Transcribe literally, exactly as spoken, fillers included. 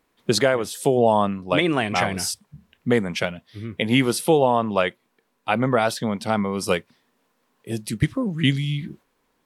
This guy was full on like mainland China, mainland China, mm-hmm. and he was full on like. I remember asking one time. I was like, "Do people really